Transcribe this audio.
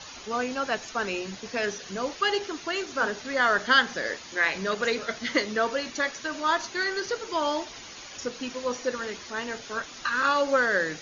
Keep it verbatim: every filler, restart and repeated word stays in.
Well, you know, that's funny because nobody complains about a three-hour concert. Right. Nobody nobody checks their watch during the Super Bowl, so people will sit in a recliner for hours.